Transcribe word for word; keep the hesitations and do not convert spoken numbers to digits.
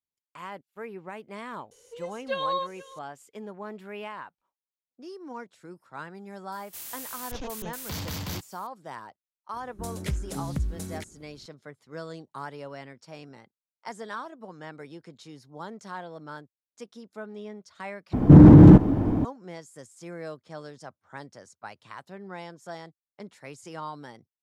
Ad-free right now. Join Wondery Plus in the Wondery app. Need more true crime in your life? An Audible membership can solve that. Audible is the ultimate destination for thrilling audio entertainment. As an Audible member, you could choose one title a month to keep from the entire catalog. Don't miss The Serial Killer's Apprentice by Katherine Ramsland and Tracy Ullman.